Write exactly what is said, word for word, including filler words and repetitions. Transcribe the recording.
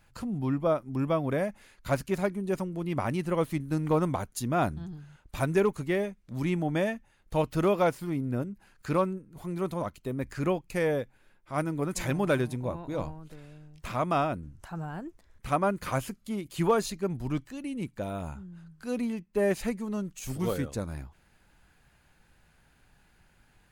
큰 물바, 물방울에 가습기 살균제 성분이 많이 들어갈 수 있는 거는 맞지만 음. 반대로 그게 우리 몸에 더 들어갈 수 있는 그런 확률은 더 낮기 때문에 그렇게 하는 거는 잘못 어, 알려진 것 같고요. 어, 어, 네. 다만 다만 다만 가습기 기와식은 물을 끓이니까 음. 끓일 때 세균은 죽을 죽어요. 수 있잖아요.